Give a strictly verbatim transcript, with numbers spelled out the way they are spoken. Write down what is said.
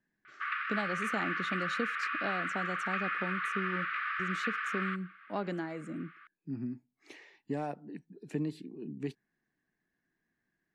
Genau, das ist ja eigentlich schon der Shift, äh, das war unser zweiter Punkt, zu diesem Shift zum Organizing. Mhm. Ja, finde ich wichtig.